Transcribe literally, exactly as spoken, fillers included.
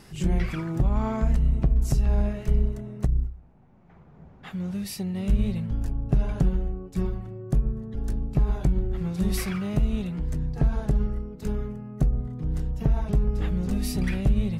Drink the water, I'm hallucinating, I'm hallucinating, I'm hallucinating.